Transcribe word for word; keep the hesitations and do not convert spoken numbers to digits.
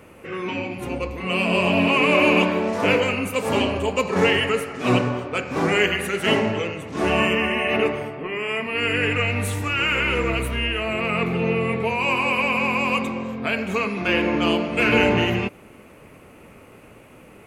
Lawns of the plough, heaven's the font of the bravest blood that graces England's breed. Her maidens fair as the apple bud, and her men are many.